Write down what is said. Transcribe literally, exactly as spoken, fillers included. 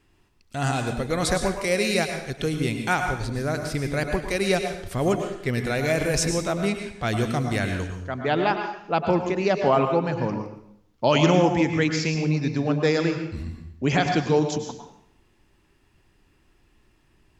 Ajá, después que no sea porquería, estoy bien. Ah, porque si me, da, si me traes porquería, por favor, que me traiga el recibo también para yo cambiarlo. Cambiar la, la porquería por algo mejor. Oh, you know what would be a great thing we need to do one day, Eli? We have to go to